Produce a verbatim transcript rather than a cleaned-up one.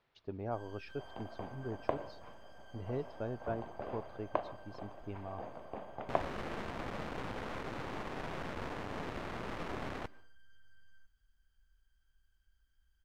mehrere Schriften zum Umweltschutz und hält weltweit Vorträge zu diesem Thema.